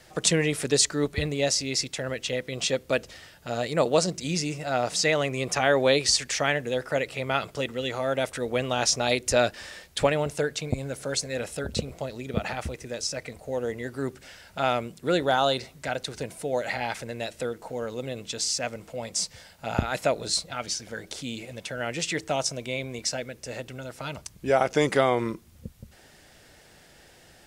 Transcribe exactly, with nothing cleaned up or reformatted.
Opportunity for this group in the S C A C Tournament Championship, but uh, you know, it wasn't easy uh, sailing the entire way. Schreiner, to their credit, came out and played really hard after a win last night. twenty-one thirteen in the first, and they had a thirteen point lead about halfway through that second quarter. And your group um, really rallied, got it to within four at half, and then that third quarter, limiting just seven points. Uh, I thought was obviously very key in the turnaround. Just your thoughts on the game and the excitement to head to another final. Yeah, I think. Um